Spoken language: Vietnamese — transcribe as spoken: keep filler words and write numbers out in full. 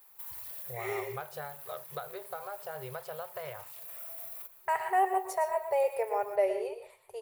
Wow, matcha. Bạn, bạn biết pha matcha gì? Matcha latte à? À ha, matcha latte, cái món đấy thì